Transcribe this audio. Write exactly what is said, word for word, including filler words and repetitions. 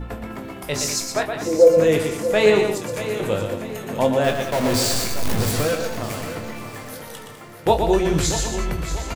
especially when they failed to deliver on their promise the first time. What will you say?